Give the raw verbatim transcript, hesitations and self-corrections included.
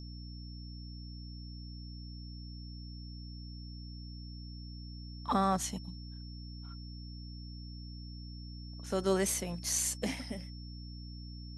Ah, sim. Os adolescentes.